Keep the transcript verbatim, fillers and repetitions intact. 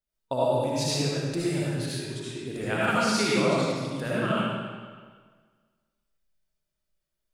Og vi tænker, at det her det skal ske. Ja, det er faktisk sket også i Danmark.